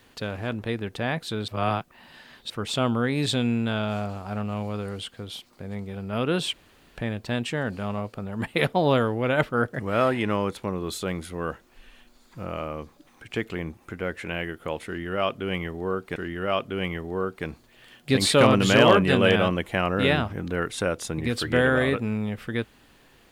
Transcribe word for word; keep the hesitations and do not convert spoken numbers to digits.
uh, hadn't paid their taxes. Uh, for some reason, uh, I don't know whether it was because they didn't get a notice, paying attention, or don't open their mail or whatever. Well, you know, it's one of those things where, uh, particularly in production agriculture, you're out doing your work, or you're out doing your work, and Get things so come in the mail, and you lay that. it on the counter, yeah. and, and there it sets, and you forget about it. It gets buried, and you forget.